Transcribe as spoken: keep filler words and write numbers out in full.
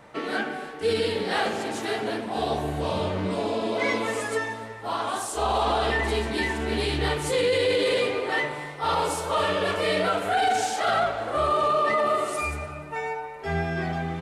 Die Lerchen schwimmen hoch vor Lust. Was sollt ich nicht mit ihnen singen, aus voller Kehle und frischer Brust?